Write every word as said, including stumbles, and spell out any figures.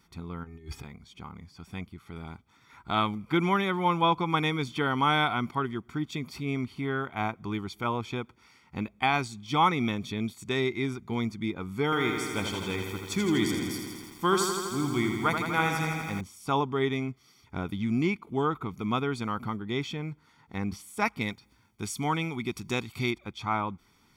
to learn new things, Johnny. So thank you for that. Um, good morning, everyone. Welcome. My name is Jeremiah. I'm part of your preaching team here at Believers Fellowship. And as Johnny mentioned, today is going to be a very special day for two reasons. First, we will be recognizing and celebrating uh, the unique work of the mothers in our congregation. And second, this morning we get to dedicate a child